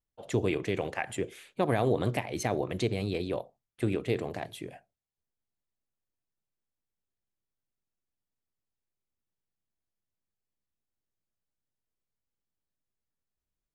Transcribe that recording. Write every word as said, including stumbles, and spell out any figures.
就会有这种感觉。要不然我们改一下，我们这边也有，就有这种感觉。